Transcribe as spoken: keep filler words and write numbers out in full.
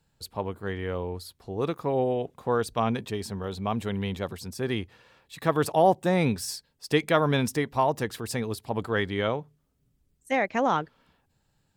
Public Radio's political correspondent, Jason Rosenbaum, joining me in Jefferson City. She covers all things state government and state politics for Saint Louis Public Radio. Sarah Kellogg.